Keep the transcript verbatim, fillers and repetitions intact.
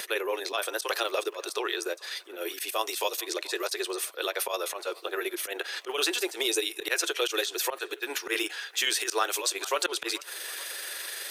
played a role in his life, and that's what I kind of loved about the story, is that, you know, if he found these father figures, like you said, Rusticus was a, like a father, Fronto, like a really good friend. But what was interesting to me is that he, that he had such a close relation with Fronto, but didn't really choose his line of philosophy, because Fronto was basically